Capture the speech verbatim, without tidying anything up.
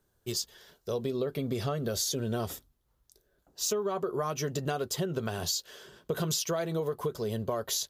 They'll be lurking behind us soon enough. Sir Robert Roger did not attend the mass, but comes striding over quickly and barks,